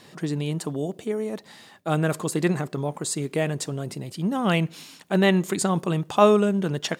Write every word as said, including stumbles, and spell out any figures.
It was in the interwar period. And then, of course, they didn't have democracy again until nineteen eighty-nine. And then, for example, in Poland and the Czech